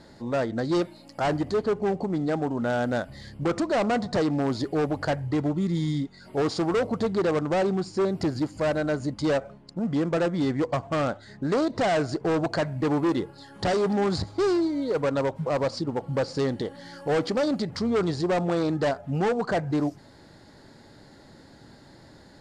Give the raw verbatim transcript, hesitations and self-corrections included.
wallahi naye kanjiteeke ku nkumi nnya mu lunaana bwe tugamba nti tayimuzi obukadde bubiri osobole okutegeera bano baali mu ssente zifaanana zitya byembalabye ebyo aha letters obukadde bubiri tayimuzi abana abasiru bakuba ssente okimanyi nti trillioni ziba mwenda mu obukadde